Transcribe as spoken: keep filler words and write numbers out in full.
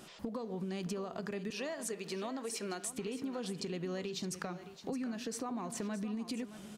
Уголовное дело о грабеже заведено на восемнадцатилетнего жителя Белореченска. У юноши сломался мобильный телефон.